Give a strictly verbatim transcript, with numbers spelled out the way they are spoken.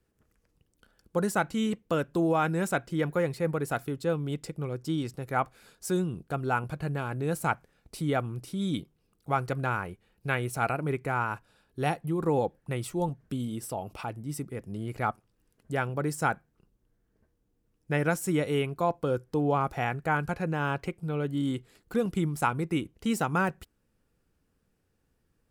บริษัทที่เปิดตัวเนื้อสัตว์เทียมก็อย่างเช่นบริษัท Future Meat Technologies นะครับซึ่งกำลังพัฒนาเนื้อสัตว์เทียมที่วางจำหน่ายในสหรัฐอเมริกาและยุโรปในช่วงปีสองพันยี่สิบเอ็ดนี้ครับอย่างบริษัทในรัสเซียเองก็เปิดตัวแผนการพัฒนาเทคโนโลยีเครื่องพิมพ์สามมิติที่สามารถ